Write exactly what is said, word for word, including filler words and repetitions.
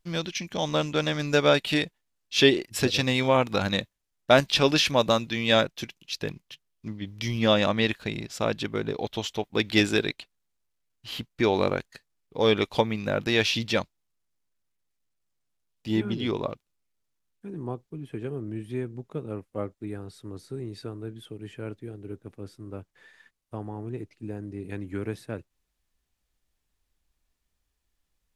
yapmıyordu. Çünkü onların döneminde belki şey Evet. seçeneği vardı, hani ben çalışmadan dünya Türk işte dünyayı, Amerika'yı sadece böyle otostopla gezerek hippie olarak öyle komünlerde yaşayacağım Yani diyebiliyorlar. hani makbulü söyleyeceğim ama müziğe bu kadar farklı yansıması insanda bir soru işareti uyandırıyor kafasında. Tamamıyla etkilendiği yani yöresel.